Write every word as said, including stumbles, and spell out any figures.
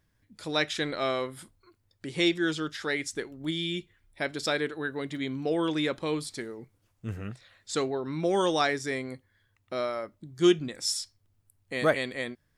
collection of behaviors or traits that we have decided we're going to be morally opposed to. Mm-hmm. So we're moralizing uh, goodness and, right. and, and